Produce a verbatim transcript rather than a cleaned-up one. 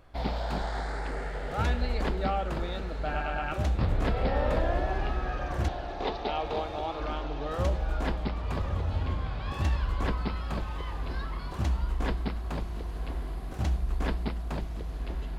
Finally, we ought to win the battle. It's now going on around the world.